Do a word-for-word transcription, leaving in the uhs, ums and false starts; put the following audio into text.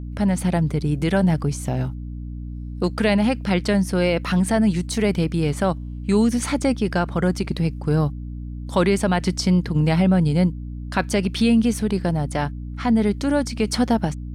하는 사람들이 늘어나고 있어요. 우크라이나 핵 발전소의 방사능 유출에 대비해서 요우드 사재기가 벌어지기도 했고요. 거리에서 마주친 동네 할머니는 갑자기 비행기 소리가 나자 하늘을 뚫어지게 쳐다봤어요.